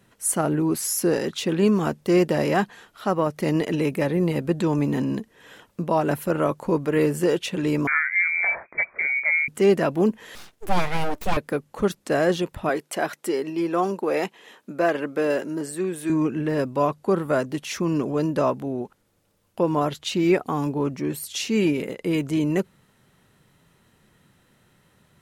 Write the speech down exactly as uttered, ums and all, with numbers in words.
سالوس چلی ماده دایا خباتن لگرین بدومینن. بالفر را کبرز چلی ماده دابون که کرتاج پای تخت لیلانگوه بر به مزوزو لباکر و دچون وندابو. قمارچی آنگو جوزچی ایدی نک